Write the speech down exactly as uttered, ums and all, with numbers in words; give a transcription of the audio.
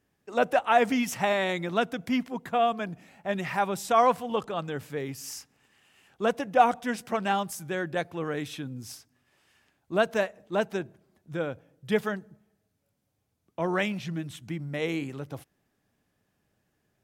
let the ivies hang and let the people come and, and have a sorrowful look on their face. Let the doctors pronounce their declarations. Let the, let the, the different arrangements be made. Let the